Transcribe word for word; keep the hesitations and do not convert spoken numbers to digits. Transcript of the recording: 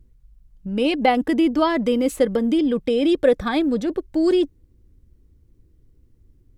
में बैंक दी दुहार देने सरबंधी लुटेरी प्रथाएं मूजब पूरी